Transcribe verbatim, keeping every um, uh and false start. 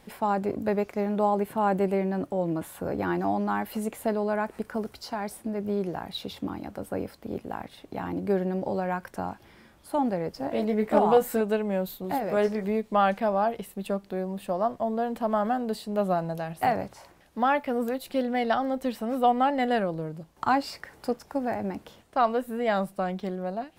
ifade, bebeklerin doğal ifadelerinin olması, yani onlar fiziksel olarak bir kalıp içerisinde değiller, şişman ya da zayıf değiller. Yani görünüm olarak da son derece belli bir kalıba doğal. Sığdırmıyorsunuz. Evet. Böyle bir büyük marka var, ismi çok duyulmuş olan, onların tamamen dışında zannedersiniz. Evet. Markanızı üç kelimeyle anlatırsanız onlar neler olurdu? Aşk, tutku ve emek. Tam da sizi yansıtan kelimeler.